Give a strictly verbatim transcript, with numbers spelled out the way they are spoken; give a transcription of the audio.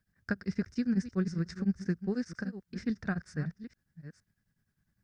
Как эффективно использовать функции поиска и фильтрации.